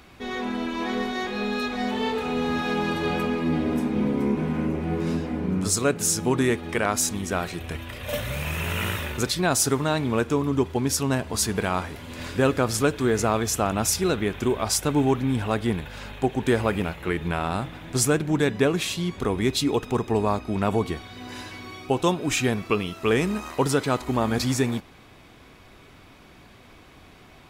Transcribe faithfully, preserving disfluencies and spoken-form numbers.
Vzlet z vody je krásný zážitek. Začíná srovnáním letounu do pomyslné osy dráhy. Délka vzletu je závislá na síle větru a stavu vodní hladiny. Pokud je hladina klidná, vzlet bude delší pro větší odpor plováků na vodě. Potom už jen plný plyn, od začátku máme řízení